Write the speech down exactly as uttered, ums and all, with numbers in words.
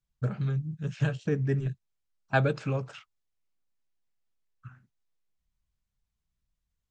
بروح من مش عارف إيه الدنيا، هبات في القطر.